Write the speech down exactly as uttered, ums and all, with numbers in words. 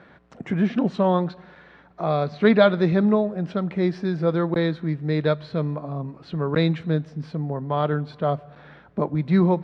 Traditional songs, uh, straight out of the hymnal in some cases. Other ways we've made up some, um, some arrangements and some more modern stuff. But we do hope